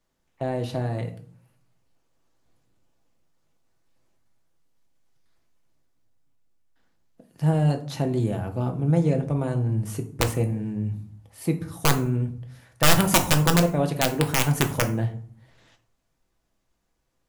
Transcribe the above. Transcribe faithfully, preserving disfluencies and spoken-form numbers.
ใช่ใช่ถ้าเฉลี่ยก็มันไม่เยอะนะประมาณสิบเปอร์เซ็นต์สิบคนแต่ว่าทั้งสิบคนก็ไม่ได้แปลว่าจะกลายเป็นลูกค้าทั้งสิบคนนะ